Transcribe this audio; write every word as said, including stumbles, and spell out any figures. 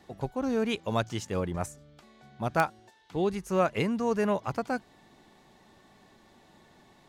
心よりお待ちしております。また当日は沿道での温か